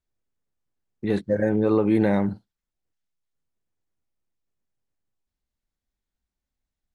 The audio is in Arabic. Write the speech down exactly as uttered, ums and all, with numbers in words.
يا سلام، يلا بينا يا عم.